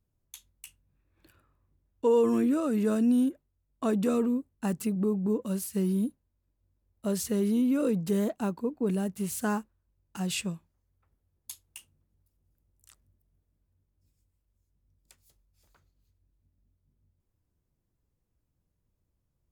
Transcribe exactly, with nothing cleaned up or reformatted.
Oòrùn yóò yọ ní Ọjọ́rú àti gbogbo ọ̀sẹ̀ yìí. Ọ̀sẹ̀ yìí yóò jẹ́ àkókò láti sá aṣọ.